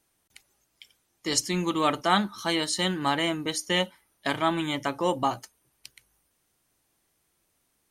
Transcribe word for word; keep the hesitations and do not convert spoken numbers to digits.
Testuinguru hartan jaio zen mareen beste erramuinetako bat.